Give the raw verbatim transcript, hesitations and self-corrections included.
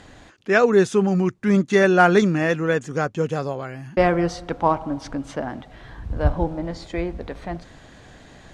တရားဥပဒေစိုးမိုးမှုတွင်ကျယ်လာလိမ့်မယ်လို့လည်းသူကပြောကြားသွားပါတယ် Various departments concerned, the Home Ministry, the Defense